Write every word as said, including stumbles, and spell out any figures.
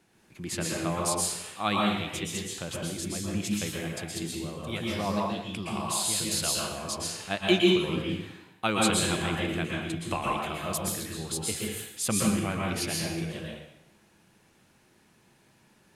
It can be selling cars. I hate it personally. It's my least favourite activity in the world. I'd rather eat glass than sell cars. Uh, equally, I also know how painful it can be to buy cars, because of course, if somebody privately selling it,